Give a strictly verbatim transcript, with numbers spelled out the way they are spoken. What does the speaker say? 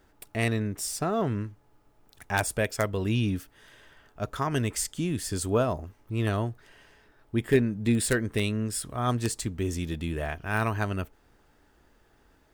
And in some aspects, I believe, a common excuse as well. You know, we couldn't do certain things. I'm just too busy to do that. I don't have enough